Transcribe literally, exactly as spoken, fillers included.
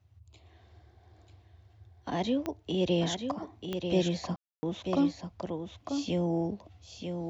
орел и решка перезагрузка сеул